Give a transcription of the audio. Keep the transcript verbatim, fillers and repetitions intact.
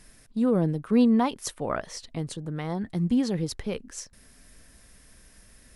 "You are in the Green Knight's forest," answered the man, "and these are his pigs."